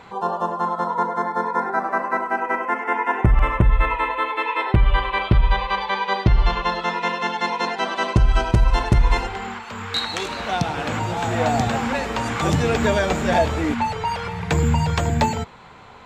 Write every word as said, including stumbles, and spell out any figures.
Nanti lo coba yang hati.